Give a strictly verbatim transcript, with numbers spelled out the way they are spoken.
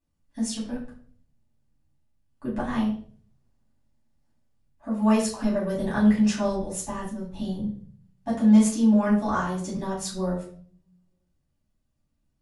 Estabrook? Goodbye." Her voice quivered with an uncontrollable spasm of pain, but the misty, mournful eyes did not swerve.